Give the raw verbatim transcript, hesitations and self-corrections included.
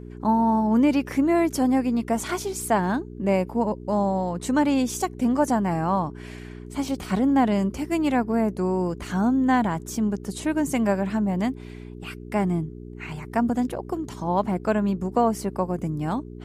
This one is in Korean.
어, 오늘이 금요일 저녁이니까 사실상 네, 고, 어, 주말이 시작된 거잖아요. 사실 다른 날은 퇴근이라고 해도 다음 날 아침부터 출근 생각을 하면은 약간은 아, 약간보단 조금 더 발걸음이 무거웠을 거거든요.